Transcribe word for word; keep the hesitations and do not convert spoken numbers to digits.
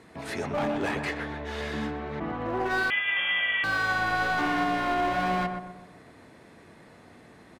Feel my leg.